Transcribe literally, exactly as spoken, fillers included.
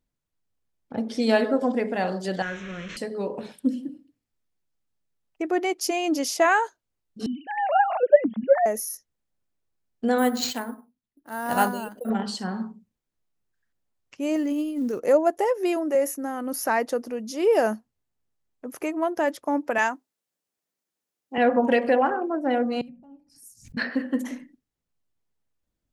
Aqui, olha o que eu comprei pra ela no Dia das Mães. Chegou. Que bonitinho, de chá? Yes. Não é de chá. Ela adora Ah, tomar chá. que lindo. Eu até vi um desse na- no site outro dia. Eu fiquei com vontade de comprar. É, eu comprei pela Amazon, eu ganhei pontos.